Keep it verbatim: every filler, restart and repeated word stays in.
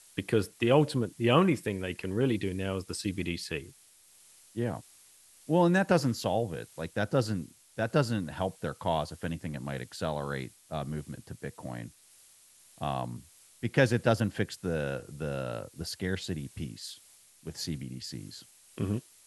because the ultimate, the only thing they can really do now is the C B D C. Yeah. Well, and that doesn't solve it. Like that doesn't, that doesn't help their cause. If anything, it might accelerate uh, movement to Bitcoin, um, because it doesn't fix the, the, the scarcity piece with C B D Cs. Mm-hmm.